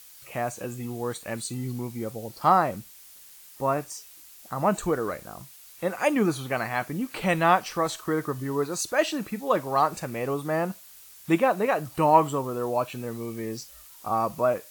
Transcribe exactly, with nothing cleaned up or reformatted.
cast as the worst M C U movie of all time. But I'm on Twitter right now, and I knew this was going to happen. You cannot trust critic reviewers, especially people like Rotten Tomatoes, man. They got they got dogs over there watching their movies. Uh, but